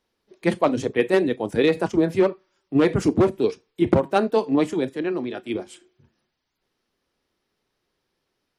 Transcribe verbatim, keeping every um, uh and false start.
que es cuando se pretende conceder esta subvención, no hay presupuestos y, por tanto, no hay subvenciones nominativas.